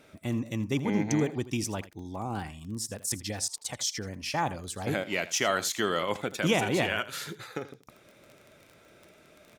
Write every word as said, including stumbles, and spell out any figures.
And and they wouldn't mm-hmm. do it with these like lines that suggest texture and shadows, right? Uh, yeah, chiaroscuro attempts. Yeah, yeah. yeah.